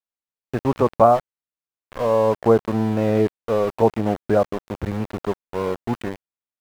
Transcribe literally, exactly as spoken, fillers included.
се случва това, а, което не е готино обстоятелство при никакъв а, случай.